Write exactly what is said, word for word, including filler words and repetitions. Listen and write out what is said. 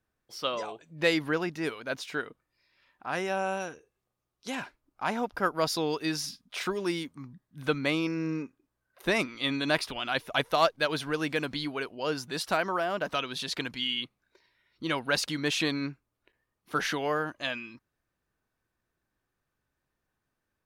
So yeah, they really do. That's true. I, uh, yeah, I hope Kurt Russell is truly the main thing in the next one. I, I thought that was really going to be what it was this time around. I thought it was just going to be, you know, rescue mission for sure. And